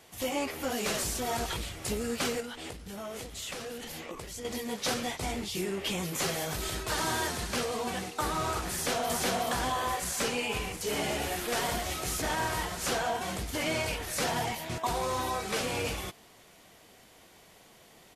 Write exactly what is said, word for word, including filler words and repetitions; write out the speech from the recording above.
Think for yourself, do you know the truth? Or is it an agenda and you can tell? I'm going on, so, so I see different sides of things I only